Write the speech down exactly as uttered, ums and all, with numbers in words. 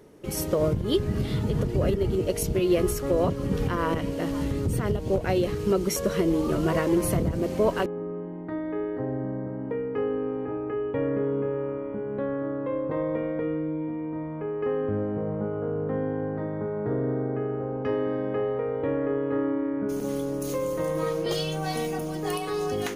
story. Ito po ay naging experience ko at uh, sana po ay magustuhan ninyo. Maraming salamat po.